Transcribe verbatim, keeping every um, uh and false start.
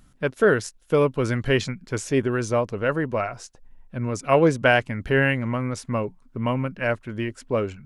At first, Philip was impatient to see the result of every blast, and was always back and peering among the smoke the moment after the explosion.